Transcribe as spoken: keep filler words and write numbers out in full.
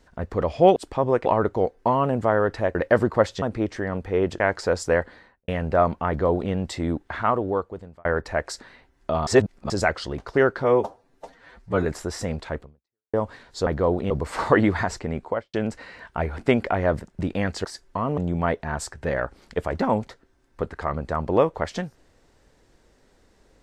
I put a whole public article on Envirotech, every question on my Patreon page, access there, and um, I go into how to work with Envirotech's. Uh, this is actually clear coat, but it's the same type of material. So I go in before you ask any questions. I think I have the answers on when you might ask there. If I don't, put the comment down below. Question.